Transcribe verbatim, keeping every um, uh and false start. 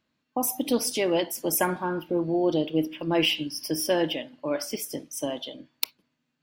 Hospital stewards were sometimes rewarded with promotions to surgeon or assistant surgeon.